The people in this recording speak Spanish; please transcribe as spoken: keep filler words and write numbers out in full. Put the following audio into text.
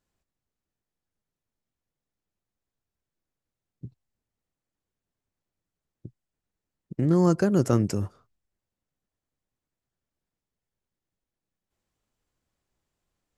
No, acá no tanto.